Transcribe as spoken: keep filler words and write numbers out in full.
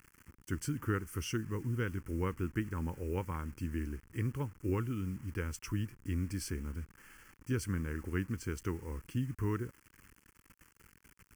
stykke tid kørt et forsøg, hvor udvalgte brugere er blevet bedt om at overveje, om de ville ændre ordlyden i deres tweet, inden de sender det. De har simpelthen en algoritme til at stå og kigge på det.